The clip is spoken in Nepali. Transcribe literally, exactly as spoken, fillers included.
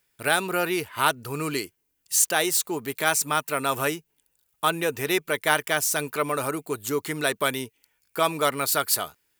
राम्ररी हात धुनुले स्टाइसको विकास मात्र नभई अन्य धेरै प्रकारका सङ्क्रमणहरूको जोखिमलाई पनि कम गर्न सक्छ।